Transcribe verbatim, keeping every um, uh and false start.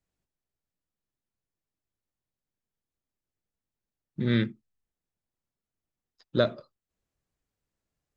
امم لا.